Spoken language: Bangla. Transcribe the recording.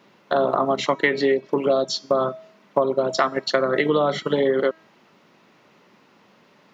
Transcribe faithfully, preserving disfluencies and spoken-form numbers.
আমার শখের যে ফুল গাছ বা ফল গাছ, আমের চারা, এগুলো আসলে